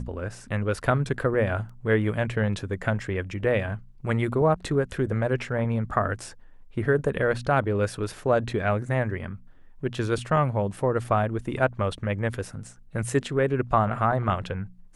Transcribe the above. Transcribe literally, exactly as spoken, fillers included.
Decapolis, and was come to Caria, where you enter into the country of Judea, when you go up to it through the Mediterranean parts, he heard that Aristobulus was fled to Alexandrium, which is a stronghold fortified with the utmost magnificence, and situated upon a high mountain,